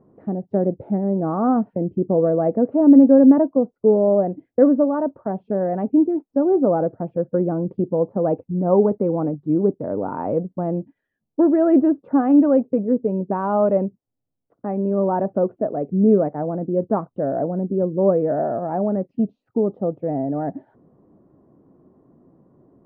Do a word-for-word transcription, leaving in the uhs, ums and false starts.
kind of started pairing off and people were like, okay, I'm going to go to medical school. And there was a lot of pressure. And I think there still is a lot of pressure for young people to like know what they want to do with their lives when we're really just trying to like figure things out. And I knew a lot of folks that like knew like, I want to be a doctor, I want to be a lawyer, or I want to teach school children, or